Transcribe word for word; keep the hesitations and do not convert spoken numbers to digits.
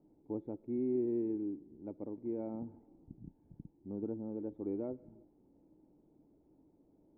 Pues aquí la parroquia Nuestra Señora de la Soledad